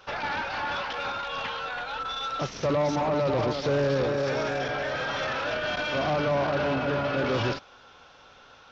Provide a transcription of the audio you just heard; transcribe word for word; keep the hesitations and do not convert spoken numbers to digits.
السلام على الحسين وعلى علي بن الحسين.